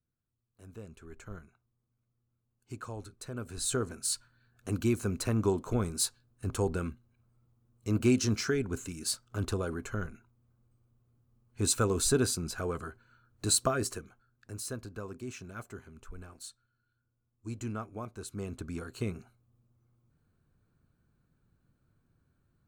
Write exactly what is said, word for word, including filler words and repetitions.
and then to return. He called ten of his servants, and gave them ten gold coins, and told them, "Engage in trade with these until I return." His fellow citizens, however, despised him, and sent a delegation after him to announce, "We do not want this man to be our king."